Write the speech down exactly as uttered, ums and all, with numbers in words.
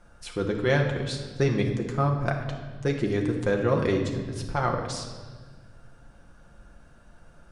As for the grantors, they made the compact. They gave the federal agent its powers.